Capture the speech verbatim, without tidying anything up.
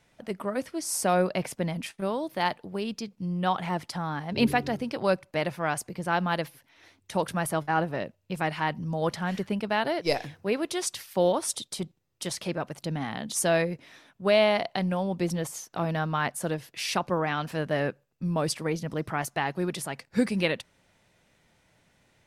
The growth was so exponential that we did not have time. In mm. fact, I think it worked better for us because I might have talked myself out of it if I'd had more time to think about it. Yeah. We were just forced to just keep up with demand. So where a normal business owner might sort of shop around for the most reasonably priced bag, we were just like, who can get it?